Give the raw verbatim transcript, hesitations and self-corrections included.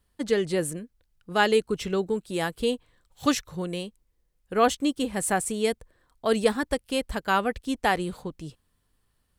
جلجزن والے کچھ لوگوں کی آنکھیں خشک ہونے، روشنی کی حساسیت اور یہاں تک کہ تھکاوٹ کی تاریخ ہوتی ہے۔